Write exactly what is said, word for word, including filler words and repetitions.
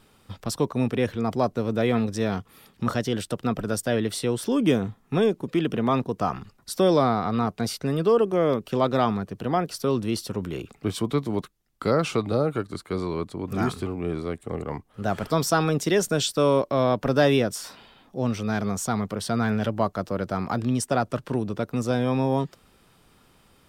Поскольку мы приехали на платный водоем, где мы хотели, чтобы нам предоставили все услуги, мы купили приманку там. Стоила она относительно недорого. Килограмм этой приманки стоил двести рублей. То есть вот это вот каша, да, как ты сказал, это вот двести да. рублей за килограмм. Да, притом самое интересное, что э, продавец, он же, наверное, самый профессиональный рыбак, который там администратор пруда, так назовем его,